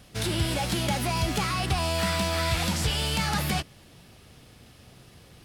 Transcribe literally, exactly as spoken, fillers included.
キラキラ全開で